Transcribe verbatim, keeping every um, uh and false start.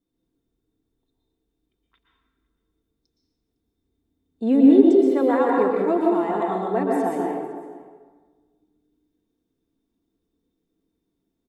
You need to fill out your profile on the website.